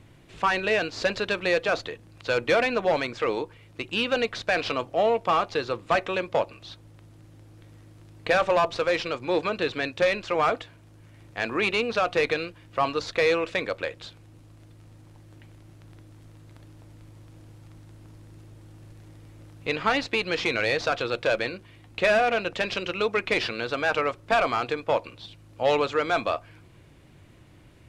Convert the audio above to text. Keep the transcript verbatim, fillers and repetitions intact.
finely and sensitively adjusted. So during the warming through, the even expansion of all parts is of vital importance. Careful observation of movement is maintained throughout, and readings are taken from the scaled finger plates. In high-speed machinery, such as a turbine, care and attention to lubrication is a matter of paramount importance. Always remember,